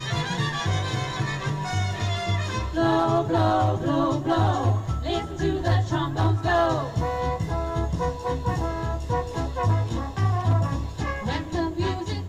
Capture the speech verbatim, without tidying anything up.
Blow, blow, blow, blow, listen to the trombones go. When the music